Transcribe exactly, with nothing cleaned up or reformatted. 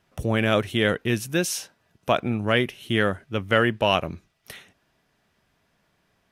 point out here is this button right here, the very bottom.